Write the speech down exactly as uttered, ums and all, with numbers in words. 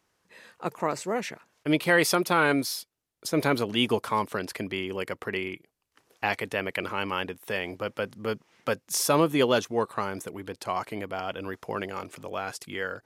across Russia. I mean, Carrie, sometimes sometimes a legal conference can be like a pretty academic and high-minded thing, but but but but some of the alleged war crimes that we've been talking about and reporting on for the last year